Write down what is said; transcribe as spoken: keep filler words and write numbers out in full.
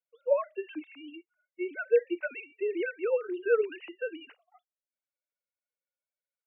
Forte sui fili, inavvertitamente riavviò il rumore cittadino.